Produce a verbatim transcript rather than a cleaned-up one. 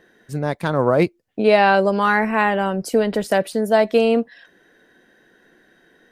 Isn't that kind of right? Yeah, Lamar had um, two interceptions that game.